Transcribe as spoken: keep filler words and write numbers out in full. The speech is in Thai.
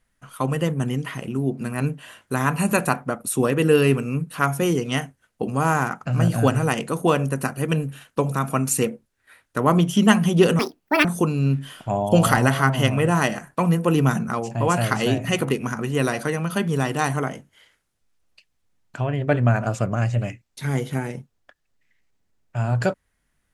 เขาไม่ได้มาเน้นถ่ายรูปดังนั้นร้านถ้าจะจัดแบบสวยไปเลยเหมือนคาเฟ่อย่างเงี้ยผมว่าอ่าอ่าไม่ควรเท่าไหร่ก็ควรจะจัดให้มันตรงตามคอนเซปต์แต่ว่ามีที่นั่งให้เยอะหน่อยคุณอ๋อคงขายราคาแพงไม่ได้อะต้องเน้นปริมาณเอาเพใช่ราะว่าขายใช่ใช่ให้กับเด็กมหาวิทยาลัยเขายังไม่ค่อยมีรายได้เท่าไหร่เขาเน้นปริมาณเอาส่วนมากใช่ไหมใช่ใช่อ่าก็